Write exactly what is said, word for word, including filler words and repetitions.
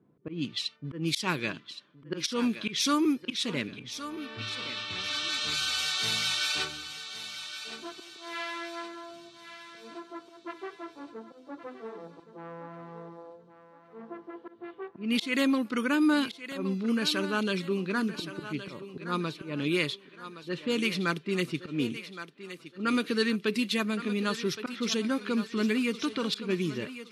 País, de nissaga, de som qui som i serem. Iniciarem el programa amb unes sardanes d'un gran compositor, un home que ja no hi és, de Félix Martínez i Comín. Un home que de ben petit ja va encaminar els seus passos allò que emplenaria tota la seva vida,